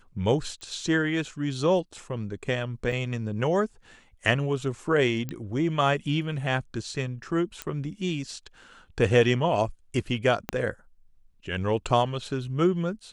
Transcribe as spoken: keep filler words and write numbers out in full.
most serious results from the campaign in the north and was afraid we might even have to send troops from the east to head him off if he got there. General Thomas's movements